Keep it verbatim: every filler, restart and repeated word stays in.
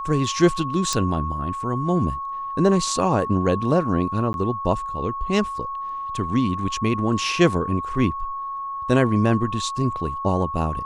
phrase drifted loose in my mind for a moment, and then I saw it in red lettering on a little buff-colored pamphlet to read, which made one shiver and creep. Then I remembered distinctly all about it.